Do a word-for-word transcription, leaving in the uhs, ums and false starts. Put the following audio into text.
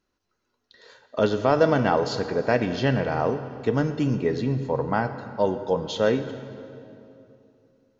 Es va demanar al secretari general que mantingués informat el Consell.